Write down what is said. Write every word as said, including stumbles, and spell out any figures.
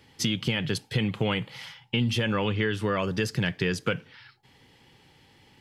So you can't just pinpoint in general, here's where all the disconnect is. But